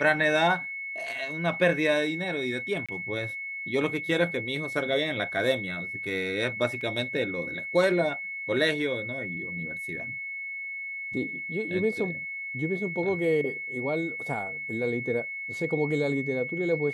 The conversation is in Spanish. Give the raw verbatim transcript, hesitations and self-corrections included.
temprana edad, eh, una pérdida de dinero y de tiempo, pues. Yo lo que quiero es que mi hijo salga bien en la academia, así que es básicamente lo de la escuela, colegio, ¿no? Y universidad. Sí, yo, yo pienso, Este, yo pienso un poco ah. que igual, o sea, en la literatura, no sé, como que la literatura y la poesía